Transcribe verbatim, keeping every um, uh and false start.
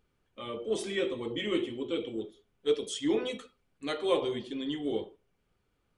После этого берете вот, эту вот этот съемник, накладываете на него